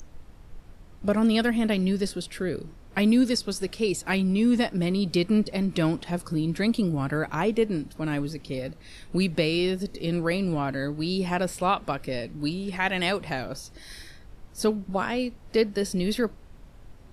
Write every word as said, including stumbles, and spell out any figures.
But on the other hand, I knew this was true. I knew this was the case. I knew that many didn't and don't have clean drinking water. I didn't when I was a kid. We bathed in rainwater. We had a slop bucket. We had an outhouse. So why did this news report